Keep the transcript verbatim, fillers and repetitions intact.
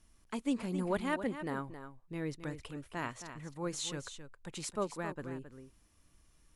I think I, I know what happened, what happened now. now. Mary's breath Mary's came breath fast, fast, and her voice, and her voice shook, shook, but she spoke, but she spoke rapidly. rapidly.